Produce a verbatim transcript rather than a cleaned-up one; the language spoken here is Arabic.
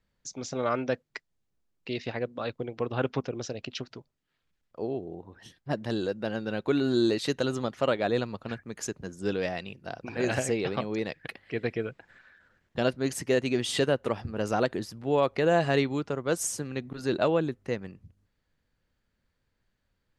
بس مثلا عندك كيف في حاجات بقى ايكونيك برضه، هاري بوتر مثلا اكيد شفته. اوه لا، ده ال- ده انا ده انا كل شتاء لازم اتفرج عليه لما قناة ميكس تنزله، يعني ده, ده حاجة أساسية بيني وبينك. كده كده. قناة ميكس كده تيجي في الشتاء تروح مرزعلك اسبوع كده هاري بوتر بس من الجزء الاول للثامن.